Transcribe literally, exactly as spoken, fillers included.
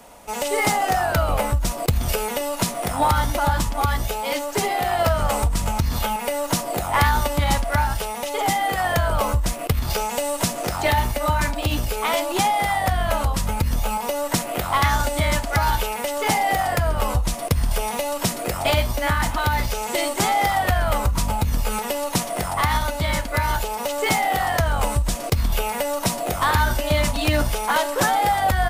two. One plus one is two. Algebra two. Just for me and you. Algebra two. It's not hard to do. Algebra two. I'll give you a clue.